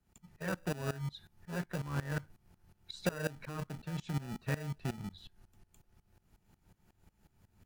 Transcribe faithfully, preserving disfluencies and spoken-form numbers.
Afterwards, Hackmeyer started competition in tag teams.